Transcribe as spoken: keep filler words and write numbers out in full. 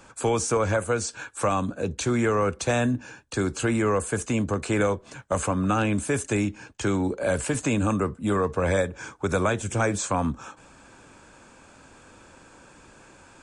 Full-store heifers from two euro ten to three euro fifteen per kilo, or from nine fifty to uh, fifteen hundred euro per head, with the lighter types from